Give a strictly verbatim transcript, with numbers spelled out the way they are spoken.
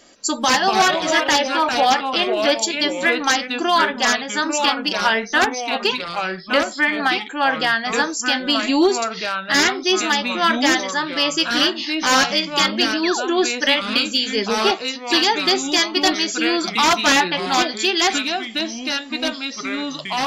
So biowar is a type of war in which different microorganisms can be altered. Okay, different microorganisms can be used, and this microorganism basically uh, it can be used to spread diseases. Okay, so yes, this can be the misuse of biotechnology. Let's